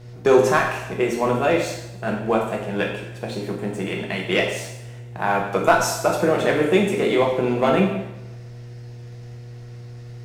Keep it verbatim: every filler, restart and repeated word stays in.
Buildtac is one of those, and worth taking a look, especially if you're printing in A B S. Uh, but that's, that's pretty much everything to get you up and running.